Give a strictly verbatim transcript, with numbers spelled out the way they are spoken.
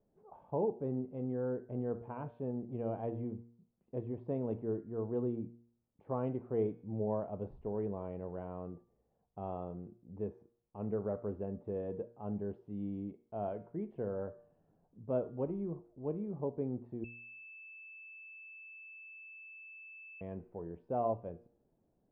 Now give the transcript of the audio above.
hope and, and your and your passion, you know, as you as you're saying, like you're you're really trying to create more of a storyline around um, this underrepresented undersea uh, creature. But what are you what are you hoping to and for yourself as